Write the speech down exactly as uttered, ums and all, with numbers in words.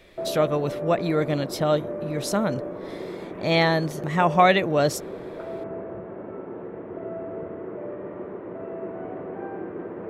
Struggle with what you were going to tell your son and how hard it was.